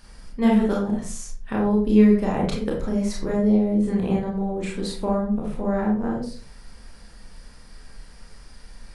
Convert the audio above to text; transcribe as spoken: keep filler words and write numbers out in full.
Nevertheless, I will be your guide to the place where there is an animal which was formed before I was.